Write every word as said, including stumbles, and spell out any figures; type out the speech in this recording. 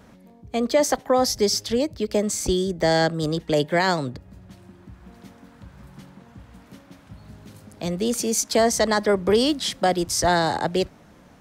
And just across the street, you can see the mini playground. And this is just another bridge, but it's uh, a bit